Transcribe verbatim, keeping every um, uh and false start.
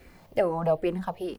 เดี๋ยวเดี๋ยวปิ้นค่ะพี่